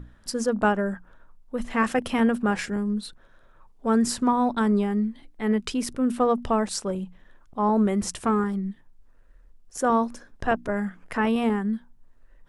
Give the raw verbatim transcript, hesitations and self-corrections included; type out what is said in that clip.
ounces of butter with half a can of mushrooms, one small onion, and a teaspoonful of parsley, all minced fine. Salt, pepper, cayenne.